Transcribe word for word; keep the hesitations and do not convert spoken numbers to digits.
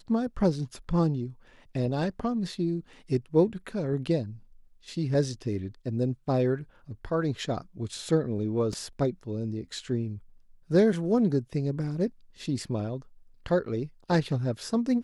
my presence upon you, and I promise you it won't occur again." She hesitated, and then fired a parting shot, which certainly was spiteful in the extreme. "There's one good thing about it," she smiled tartly. "I shall have something